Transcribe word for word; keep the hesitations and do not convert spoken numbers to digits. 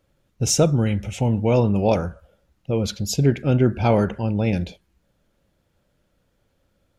The submarine performed well in the water, but was considered underpowered on land.